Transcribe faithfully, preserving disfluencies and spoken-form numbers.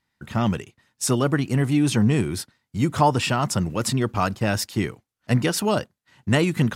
comedy, celebrity interviews, or news, you call the shots on what's in your podcast queue. And guess what? Now you can